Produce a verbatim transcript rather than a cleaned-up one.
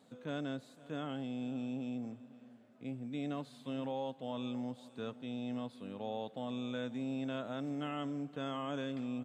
نستعين اهدنا الصراط المستقيم صراط الذين أنعمت عليهم